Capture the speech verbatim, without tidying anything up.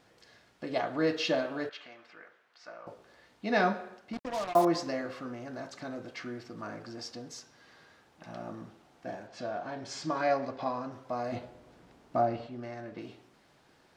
But yeah, Rich, uh, Rich came through. So, you know, people are always there for me, and that's kind of the truth of my existence. Um, that uh, I'm smiled upon by by humanity.